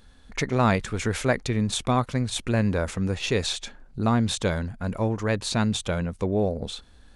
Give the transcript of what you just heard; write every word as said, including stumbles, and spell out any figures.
Electric light was reflected in sparkling splendour from the schist, limestone and old red sandstone of the walls.